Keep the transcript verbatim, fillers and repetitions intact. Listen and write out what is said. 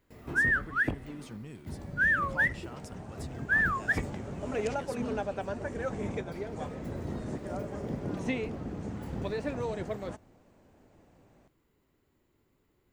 Celebrity interviews or news, you call the shots on what's in your podcast here. Hombre, yo la poli con la patamanta creo que quedarían guapos. Sí, podría ser un nuevo uniforme.